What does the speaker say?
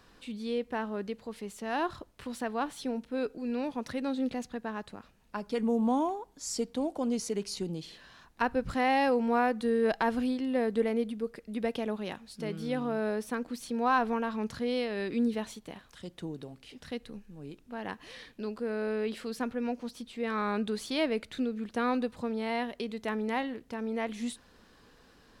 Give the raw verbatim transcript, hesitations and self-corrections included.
étudié par des professeurs pour savoir si on peut ou non rentrer dans une classe préparatoire. À quel moment sait-on qu'on est sélectionné ? À peu près au mois d'avril de l'année du, boc- du baccalauréat, c'est-à-dire mmh. euh, cinq ou six mois avant la rentrée euh, universitaire. Très tôt donc. Très tôt. Oui. Voilà. Donc euh, il faut simplement constituer un dossier avec tous nos bulletins de première et de terminale. Terminale juste